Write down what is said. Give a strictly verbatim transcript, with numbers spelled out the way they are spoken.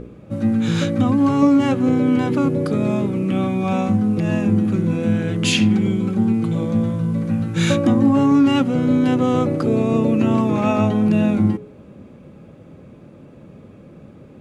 No, I'll never, never go. No, I'll never let you go. No, I'll never, never go. No, I'll never.